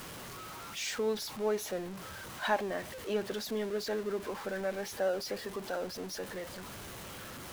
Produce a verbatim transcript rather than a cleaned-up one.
Schultz, Boysen, Harnack y otros miembros del grupo fueron arrestados y ejecutados en secreto.